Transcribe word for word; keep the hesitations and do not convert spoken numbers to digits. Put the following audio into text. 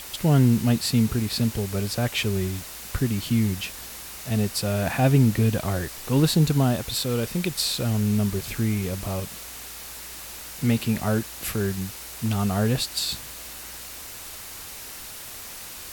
This one might seem pretty simple, but it's actually pretty huge, and it's uh, having good art. Go listen to my episode, I think it's um, number three, about making art for non-artists.